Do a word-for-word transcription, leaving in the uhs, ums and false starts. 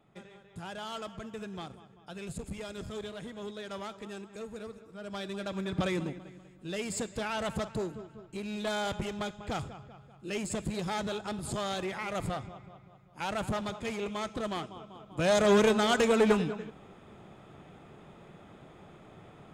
ധാരാളം പണ്ഡിതന്മാർ, അതിൽ സുഫിയാൻ സൗരി റഹിമഹുള്ളയുടെ വാക്ക് ഞാൻ ഗൗരവതരമായി നിങ്ങളുടെ മുന്നിൽ പറയുന്നു. ലൈസത്ത് അറഫത്തു ഇല്ലാ ബിമക്ക ലൈസ ഫീ ഹാദൽ അംസാരി അറഫ. അറഫ മക്കയിൽ മാത്രമാണ്, വേറെ ഒരു നാടുകളിലും